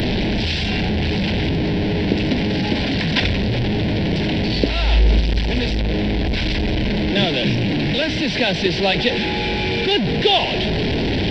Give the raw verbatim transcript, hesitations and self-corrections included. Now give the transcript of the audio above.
Now then, let's discuss this like... Good God!